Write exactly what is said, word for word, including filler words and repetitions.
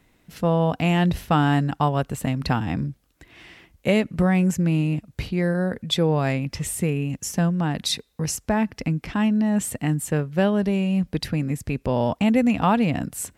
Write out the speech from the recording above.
and fun all at the same time. It brings me pure joy to see so much respect and kindness and civility between these people and in the audience.